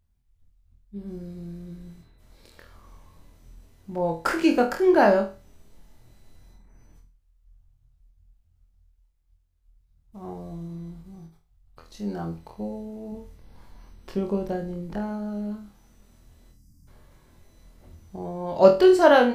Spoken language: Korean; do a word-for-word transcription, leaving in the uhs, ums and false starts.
음, 뭐, 크기가 큰가요? 어, 크진 않고, 들고 다닌다. 어, 어떤 사람,